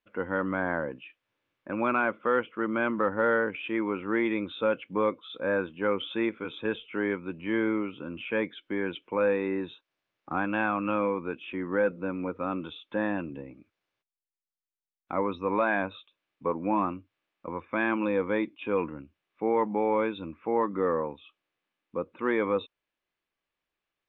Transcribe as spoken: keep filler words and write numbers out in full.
after her marriage. And when I first remember her, she was reading such books as Josephus' History of the Jews and Shakespeare's plays. I now know that she read them with understanding. I was the last, but one, of a family of eight children, four boys and four girls, but three of us